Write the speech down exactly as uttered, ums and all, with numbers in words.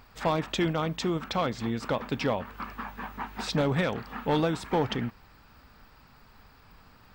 five two nine two of Tyseley has got the job. Snow Hill or Low Sporting